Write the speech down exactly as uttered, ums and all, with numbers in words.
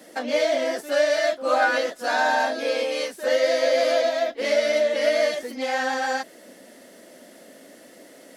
Мессы кольца лисы.